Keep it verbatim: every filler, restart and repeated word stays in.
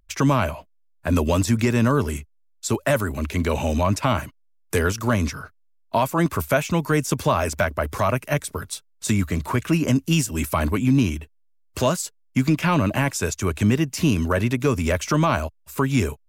extra mile, and the ones who get in early so everyone can go home on time. There's Grainger, offering professional-grade supplies backed by product experts so you can quickly and easily find what you need. Plus, you can count on access to a committed team ready to go the extra mile for you.